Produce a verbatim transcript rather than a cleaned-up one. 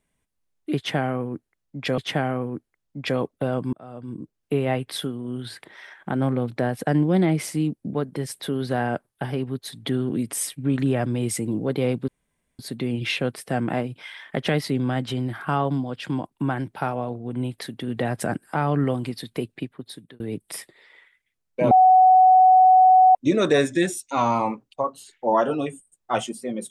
H R job, H R job, um, um, A I tools and all of that. And when I see what these tools are, are able to do, it's really amazing what they're able to do in short time. I, I try to imagine how much more manpower would need to do that and how long it would take people to do it. Yeah. You know, there's this um thoughts, or I don't know if I should say